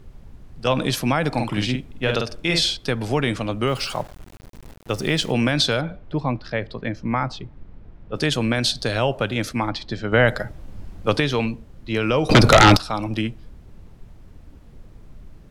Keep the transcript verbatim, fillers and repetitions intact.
dan is voor mij de conclusie, ja, dat is ter bevordering van het burgerschap. Dat is om mensen toegang te geven tot informatie. Dat is om mensen te helpen die informatie te verwerken. Dat is om dialoog met elkaar aan te gaan, om die